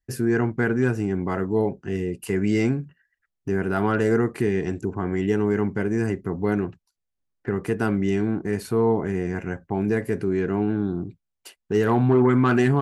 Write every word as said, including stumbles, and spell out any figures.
hubieron pérdidas, sin embargo, eh, qué bien, de verdad me alegro que en tu familia no hubieron pérdidas y pues bueno, creo que también eso eh, responde a que tuvieron, le dieron un muy buen manejo